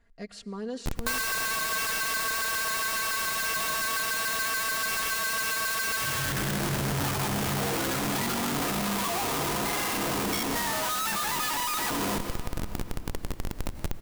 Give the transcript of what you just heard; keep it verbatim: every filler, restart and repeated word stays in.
x minus twenty.